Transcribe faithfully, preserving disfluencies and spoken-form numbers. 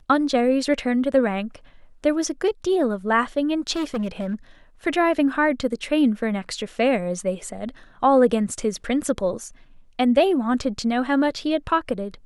On Jerry's return to the rank, there was a good deal of laughing and chaffing at him for driving hard to the train for an extra fare, as they said, all against his principles, and they wanted to know how much he had pocketed.